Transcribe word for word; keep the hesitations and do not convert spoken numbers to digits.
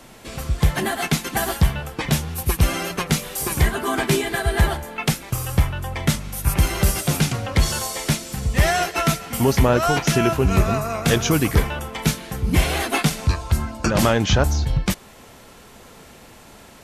Another lover. There's never gonna be another lover. Muss mal kurz telefonieren. Entschuldige. Na, mein Schatz?